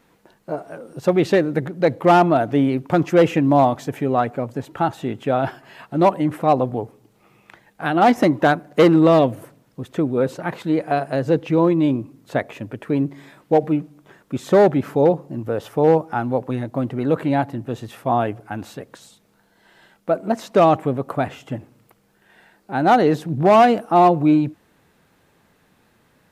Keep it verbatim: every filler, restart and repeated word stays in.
Uh, so we say that the, the grammar, the punctuation marks, if you like, of this passage are, are not infallible. And I think that in love, those two words, actually uh, as a joining section between what we, we saw before in verse four and what we are going to be looking at in verses five and six. But let's start with a question. And that is, why are we